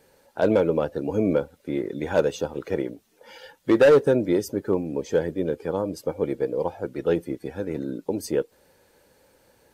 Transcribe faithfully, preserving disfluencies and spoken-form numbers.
المعلومات المهمة في لهذا الشهر الكريم. بداية باسمكم مشاهدينا الكرام، اسمحوا لي بأن أرحب بضيفي في هذه الأمسية